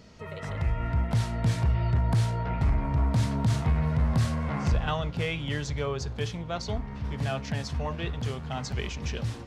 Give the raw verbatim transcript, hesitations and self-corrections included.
Alan Kay years ago as a fishing vessel. We've now transformed it into a conservation ship.